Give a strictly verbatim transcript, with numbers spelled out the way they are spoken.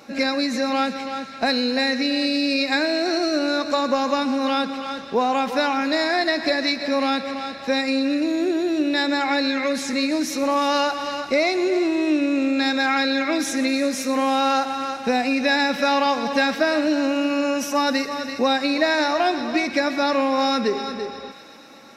وزرك الذي أنقض ظهرك ورفعنا لك ذكرك فإن مع العسر يسرا إن مع العسر يسرا فإذا فرغت فانصب وإلى ربك فارغب.